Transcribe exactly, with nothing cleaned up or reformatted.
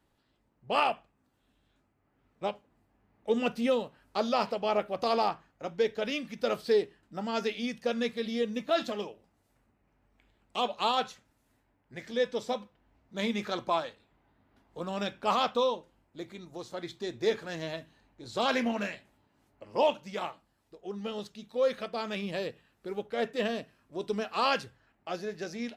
बाप रब उम्मतियों, अल्लाह तबारक व तआला रब्बे करीम की तरफ से नमाज ईद करने के लिए निकल चलो। अब आज निकले तो सब नहीं निकल पाए, उन्होंने कहा तो, लेकिन वो फरिश्ते देख रहे हैं कि जालिमों ने रोक दिया, तो उनमें उसकी कोई खता नहीं है। फिर वो कहते हैं वो तुम्हें आज अजर जजील